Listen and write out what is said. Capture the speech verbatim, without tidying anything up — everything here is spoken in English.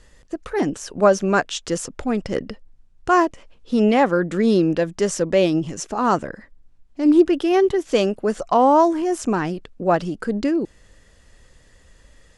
The prince was much disappointed, but he never dreamed of disobeying his father, and he began to think with all his might what he could do.